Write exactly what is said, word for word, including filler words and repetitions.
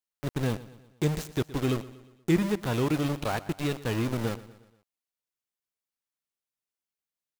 അതിന് എന്റെ സ്റ്റെപ്പുകളും എരിഞ്ഞ കലോറികളും ട്രാക്ക് ചെയ്യാൻ കഴിയുമെന്ന്